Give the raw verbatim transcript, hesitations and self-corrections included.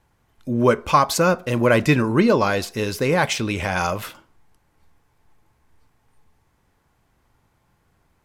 what pops up and what I didn't realize is they actually have